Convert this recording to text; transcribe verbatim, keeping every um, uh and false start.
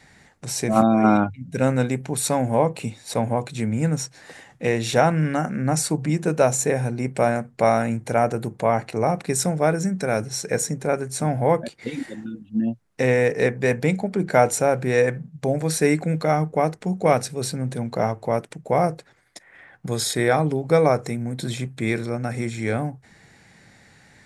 Você vai Ah, entrando ali por São Roque, São Roque de Minas, é, já na, na subida da serra ali para a entrada do parque lá, porque são várias entradas. Essa entrada de São é Roque bem grande, né? é, é, é bem complicado, sabe? É bom você ir com um carro quatro por quatro. Se você não tem um carro quatro por quatro, você aluga lá. Tem muitos jipeiros lá na região.